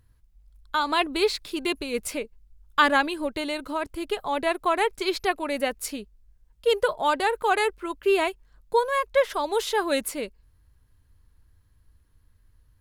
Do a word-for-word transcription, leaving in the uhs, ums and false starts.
আমার বেশ খিদে পেয়েছে আর আমি হোটেলের ঘর থেকে অর্ডার করার চেষ্টা করে যাচ্ছি, কিন্তু অর্ডার করার প্রক্রিয়ায় কোনও একটা সমস্যা হয়েছে।